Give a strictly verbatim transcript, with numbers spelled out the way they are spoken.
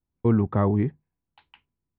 olùkàwé